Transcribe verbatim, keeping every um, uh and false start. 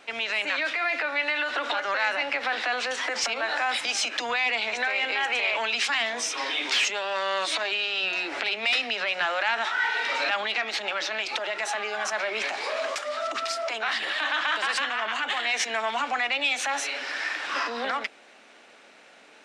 Mi reina. Sí, yo que me comí en el otro cuarto adorada. Dicen que falta el respeto sí, a la casa. Y si tú eres este, no este, OnlyFans, yo soy Playmate, mi reina dorada. La única Miss Universo en la historia que ha salido en esa revista. Ups, thank you. Entonces si nos vamos a poner, si nos vamos a poner en esas, ¿no?